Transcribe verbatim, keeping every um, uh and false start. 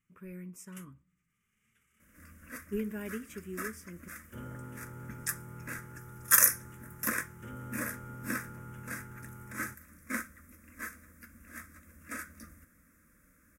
prayer and song. We invite each of you listening to